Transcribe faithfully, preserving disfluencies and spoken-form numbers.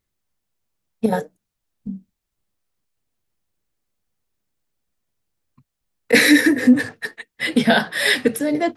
いや、いや、普通にだっ